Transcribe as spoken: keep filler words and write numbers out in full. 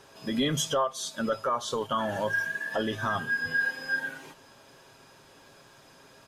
The game starts in the castle town of Alihan.